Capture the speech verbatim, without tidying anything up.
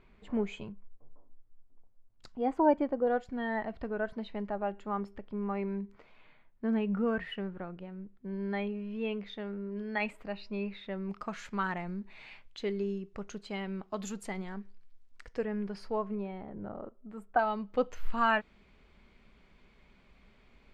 musi. Ja, słuchajcie, tegoroczne, w tegoroczne święta walczyłam z takim moim no, najgorszym wrogiem, największym, najstraszniejszym koszmarem, czyli poczuciem odrzucenia, którym dosłownie no, dostałam po twarzy.